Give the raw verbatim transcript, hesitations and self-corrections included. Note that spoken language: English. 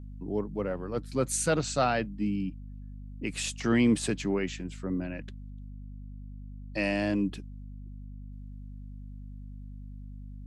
whatever. Let's let's set aside the extreme situations for a minute. And